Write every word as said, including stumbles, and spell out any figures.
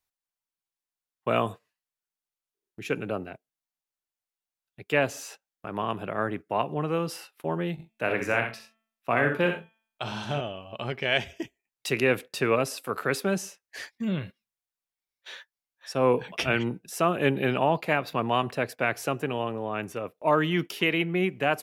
Well, we shouldn't have done that. I guess my mom had already bought one of those for me, that exact fire pit. Oh, okay. To give to us for Christmas. Hmm. So, okay. in, some, in, in all caps, my mom texts back something along the lines of, "Are you kidding me? That's